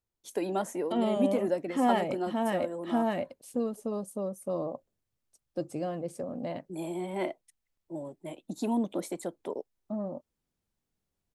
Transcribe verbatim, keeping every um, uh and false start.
人いますよね。見てるだけで寒くなっちゃうような。はいはいはい、そうそうそうそう。ちょっと違うんでしょうね。ねえ。もうね、生き物としてちょっと、うん、